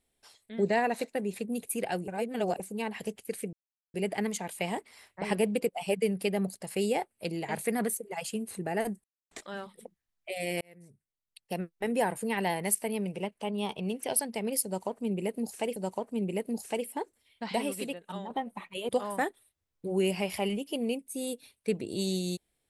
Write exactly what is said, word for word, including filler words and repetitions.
امم. وده على فكره بيفيدني كتير قوي، لغايه ما لو وقفوني على حاجات كتير في البلاد انا مش عارفاها، ايوه. وحاجات بتبقى هيدن كده مختفيه اللي ايوه. عارفينها بس اللي عايشين في البلد. اه. آم، كمان بيعرفوني على ناس تانية من بلاد تانية، ان انت اصلا تعملي صداقات من بلاد مختلفة، صداقات من بلاد مختلفة. ده ده حلو هيفيدك جدا. اه. عامة في حياة اه. تحفة، وهيخليكي ان انت تبقي